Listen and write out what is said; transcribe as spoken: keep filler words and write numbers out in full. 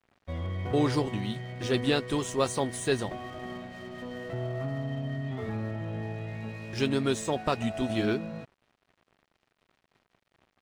Aujourd'hui, j'ai bientôt soixante-seize ans. Je ne me sens pas du tout vieux.